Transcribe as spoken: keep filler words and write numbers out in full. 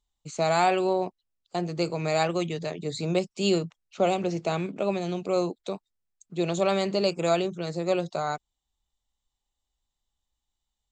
revisar algo, antes de comer algo, yo, ta- yo sí investigo. Por ejemplo, si están recomendando un producto, yo no solamente le creo al influencer que lo está